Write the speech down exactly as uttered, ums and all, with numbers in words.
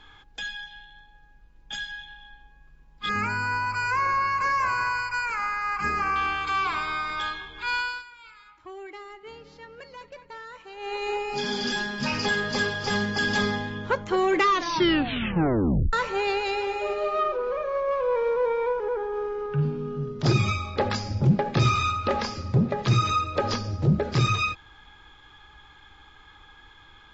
थोड़ा रेशम लगता है, थोड़ा है,